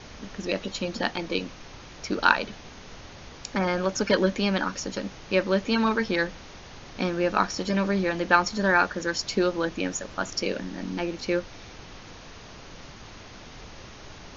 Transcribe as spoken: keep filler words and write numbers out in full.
because we have to change that ending to "-ide." And let's look at lithium and oxygen. We have lithium over here, and we have oxygen over here, and they balance each other out because there's two of lithium, so plus two, and then negative two.